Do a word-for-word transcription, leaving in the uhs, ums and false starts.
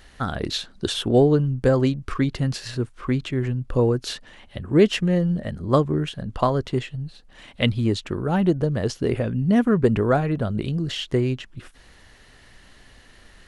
eyes, the swollen-bellied pretenses of preachers and poets, and rich men and lovers and politicians, and he has derided them as they have never been derided on the English stage before.